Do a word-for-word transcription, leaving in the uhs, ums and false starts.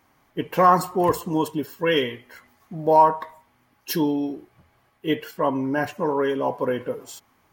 It transports mostly freight bought to it from national rail operators.